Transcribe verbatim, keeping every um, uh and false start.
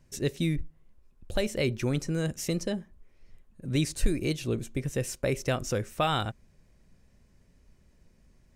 If you place a joint in the center, these two edge loops, because they're spaced out so far,